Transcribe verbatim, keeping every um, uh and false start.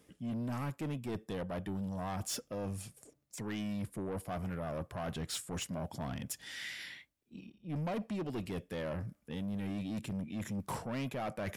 You're not going to get there by doing lots of three, four, five hundred dollar projects for small clients. You might be able to get there, and you know you, you can you can crank out that